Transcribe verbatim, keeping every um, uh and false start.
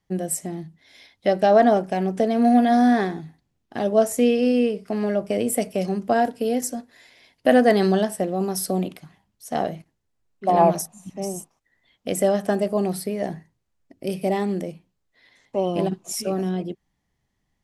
Fundación. Yo acá, bueno, acá no tenemos una, algo así como lo que dices, que es un parque y eso, pero tenemos la selva amazónica, ¿sabes? El Claro, sí, Amazonas. Esa es bastante conocida, es grande, el sí, sí, Amazonas sí. allí.